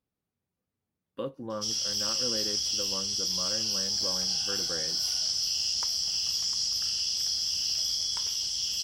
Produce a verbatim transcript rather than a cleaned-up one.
Book lungs are not related to the lungs of modern land-dwelling vertebrates.